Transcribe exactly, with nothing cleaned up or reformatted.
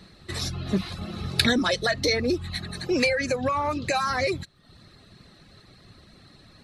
I might let Danny marry the wrong guy.